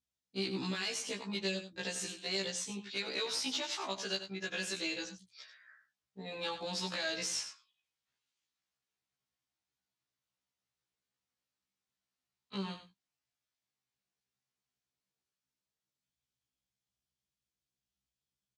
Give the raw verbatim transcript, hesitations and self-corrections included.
E mais que a comida brasileira, assim, porque eu eu sentia falta da comida brasileira, em alguns lugares. Hum.